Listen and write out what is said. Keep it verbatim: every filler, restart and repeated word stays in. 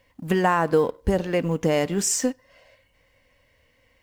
Vlado Perlemuterius,